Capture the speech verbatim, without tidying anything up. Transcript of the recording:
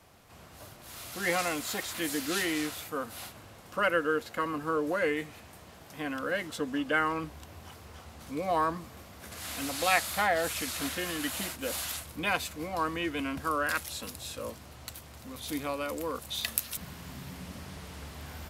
three hundred sixty degrees for predators coming her way, and her eggs will be down warm, and the black tire should continue to keep the nest warm even in her absence. So we'll see how that works.